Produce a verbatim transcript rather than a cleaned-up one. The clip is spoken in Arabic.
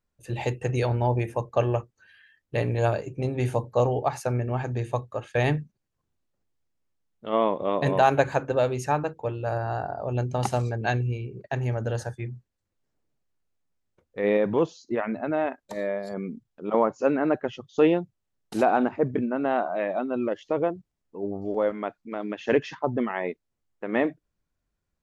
في الحتة دي، او ان هو بيفكر لك. لان لو اتنين بيفكروا احسن من واحد بيفكر، فاهم؟ اه اه انت اه. عندك حد بقى بيساعدك، ولا ولا انت مثلا من انهي انهي مدرسة فيهم؟ آه، بص يعني انا آم، لو هتسالني انا كشخصيا، لا انا احب ان انا آه، انا اللي اشتغل وما ما ما اشاركش حد معايا. تمام.